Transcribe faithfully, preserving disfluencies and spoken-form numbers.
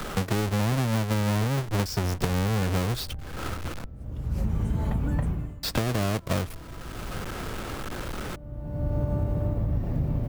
Good morning, everyone. This is Dan, your host. Start out by